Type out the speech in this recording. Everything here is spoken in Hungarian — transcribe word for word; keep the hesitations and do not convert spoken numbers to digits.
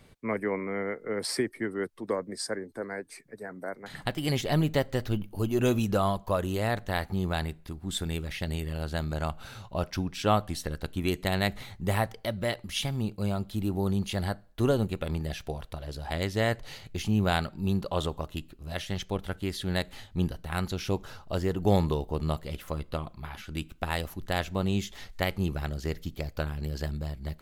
nagyon szép jövőt tud adni szerintem egy, egy embernek. Hát igen, és említetted, hogy, hogy rövid a karrier, tehát nyilván itt húsz évesen ér el az ember a, a csúcsra, tisztelet a kivételnek, de hát ebbe semmi olyan kirívó nincsen, hát tulajdonképpen minden sporttal ez a helyzet, és nyilván mind azok, akik versenysportra készülnek, mind a táncosok azért gondolkodnak egyfajta második pályafutásban is, tehát nyilván azért ki kell találni az embernek